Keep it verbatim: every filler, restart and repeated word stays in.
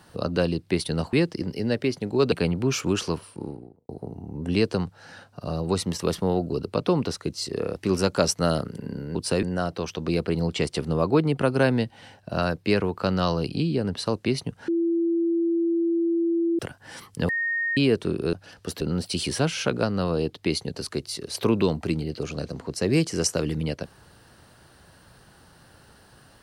отдали песню на хвет, и, и на песню года Кани Буш вышла в, в летом восемьдесят восьмого года. Потом, так сказать, пил заказ на, на то, чтобы я принял участие в новогодней программе Первого канала, и я написал песню. И эту, просто на стихи Саши Шаганова, эту песню, так сказать, с трудом приняли тоже на этом худсовете, заставили меня там